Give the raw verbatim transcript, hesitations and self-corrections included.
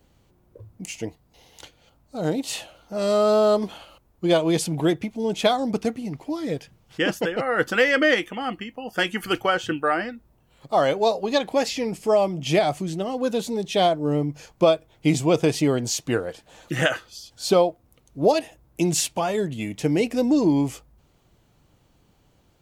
Interesting. All right. Um, we got we got some great people in the chat room, but they're being quiet. Yes, they are. It's an A M A. Come on, people. Thank you for the question, Brian. All right. Well, we got a question from Jeff, who's not with us in the chat room, but he's with us here in spirit. Yes. So, what inspired you to make the move